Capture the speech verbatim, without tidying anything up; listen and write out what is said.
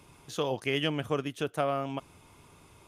eso, o que ellos, mejor dicho, estaban más